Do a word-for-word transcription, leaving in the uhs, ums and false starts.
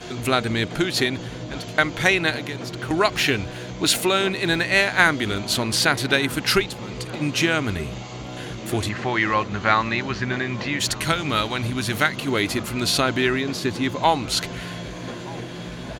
Vladimir Putin and campaigner against corruption, was flown in an air ambulance on Saturday for treatment in Germany. forty-four-year-old Navalny was in an induced coma when he was evacuated from the Siberian city of Omsk.